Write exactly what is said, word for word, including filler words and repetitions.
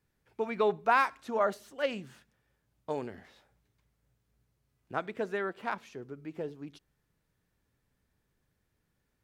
But we go back to our slave owners. Not because they were captured, but because we